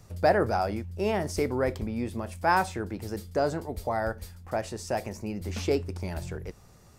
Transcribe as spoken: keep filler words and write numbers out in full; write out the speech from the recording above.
better value, and Sabre Red can be used much faster because it doesn't require precious seconds needed to shake the canister. It